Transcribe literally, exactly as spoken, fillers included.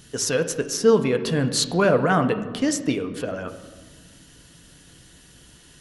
asserts that Sylvia turned square round and kissed the old fellow.